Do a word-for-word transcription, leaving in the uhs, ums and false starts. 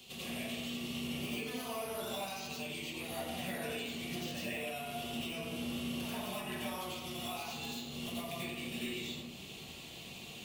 Even though I wear glasses, I usually wear a pair of these because they, uh, you know, a couple hundred dollars for the glasses. I'm not going to give these.